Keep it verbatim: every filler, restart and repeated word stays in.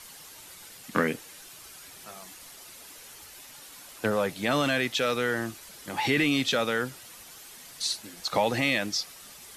Right. Um, they're like yelling at each other, you know, hitting each other. It's, it's called hands.